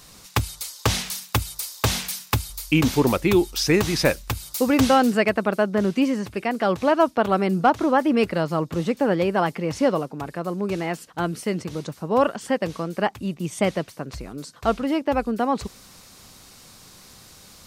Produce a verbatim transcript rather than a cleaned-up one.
Informatiu C disset. Obrim, doncs, aquest apartat de notícies explicant que el Ple del Parlament va aprovar dimecres el projecte de llei de la creació de la comarca del Moianès amb cent cinc vots a favor, set en contra i disset abstencions. El projecte va comptar amb el